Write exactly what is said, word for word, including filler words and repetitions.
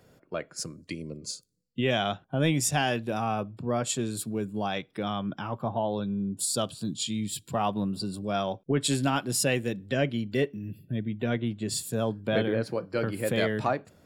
like some demons. Yeah, I think he's had uh, brushes with like um, alcohol and substance use problems as well, which is not to say that Dougie didn't. Maybe Dougie just felt better. Maybe that's what Dougie had fared. That pipe